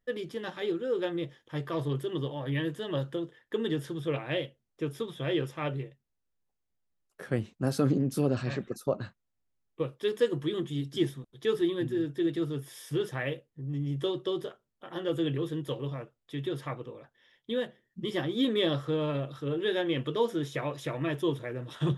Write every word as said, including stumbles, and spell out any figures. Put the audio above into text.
这里竟然还有热干面，他还告诉我这么多哦，原来这么都根本就吃不出来，就吃不出来有差别。可以，那说明做的还是不错的。不，这这个不用技技术，就是因为这这个就是食材，你你都都在按照这个流程走的话，就就差不多了。因为你想意面和和热干面不都是小小麦做出来的吗？